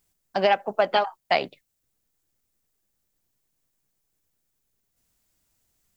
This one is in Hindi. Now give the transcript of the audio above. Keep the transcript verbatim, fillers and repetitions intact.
अगर आपको पता हो साइट।